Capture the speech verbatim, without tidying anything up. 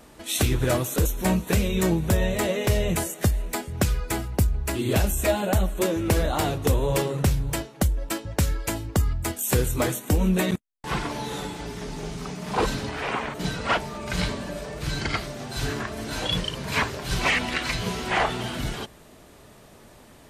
Și vreau să spun te iubesc, iar seara până ador să-ți mai spun de